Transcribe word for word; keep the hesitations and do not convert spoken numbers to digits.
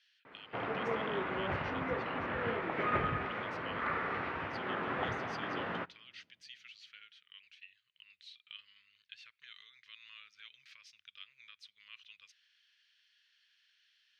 Ähm, das dann auch hundertprozentig anders war, sondern dann ist das ja so ein total spezifisches Feld irgendwie. Und ähm, ich habe mir irgendwann mal sehr umfassend Gedanken dazu gemacht und das